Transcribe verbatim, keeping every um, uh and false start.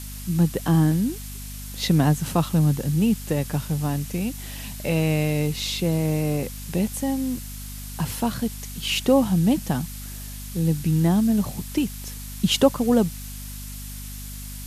מדען, שמאז הפך למדענית, כך הבנתי, שבעצם הפך את אשתו המתה לבינה מלאכותית. אשתו קראו לה